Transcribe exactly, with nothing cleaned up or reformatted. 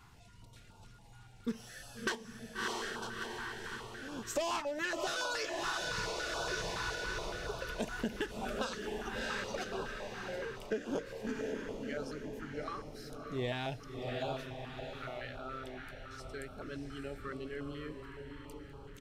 Stop! You guys looking for jobs? Yeah. Yeah. Alright, um, just to come in, you know, for an interview.